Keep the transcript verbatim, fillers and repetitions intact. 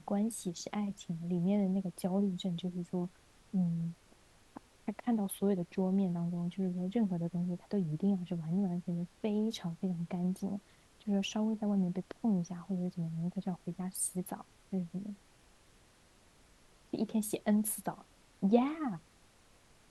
关系是爱情里面的那个焦虑症，就是说，嗯，他看到所有的桌面当中，就是说任何的东西，他都一定要是完完全全非常非常干净，就是说稍微在外面被碰一下或者是怎么样，他就要回家洗澡，就是什么，一天洗 n 次澡 ，yeah。